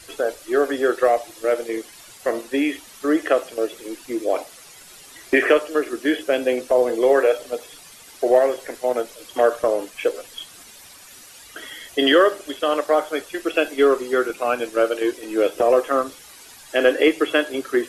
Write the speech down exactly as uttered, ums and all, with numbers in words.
percent year-over-year drop in revenue from these three customers in Q one. These customers reduced spending following lowered estimates for wireless components and smartphone shipments. In Europe, we saw an approximately two percent year-over-year decline in revenue in U S dollar terms and an eight percent increase